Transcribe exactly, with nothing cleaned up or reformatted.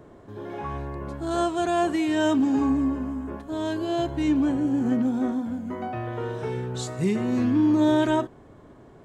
αγαπημένα στην